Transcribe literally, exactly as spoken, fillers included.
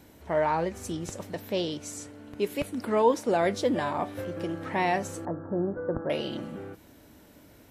paralysis of the face. If it grows large enough, you can press against the brain.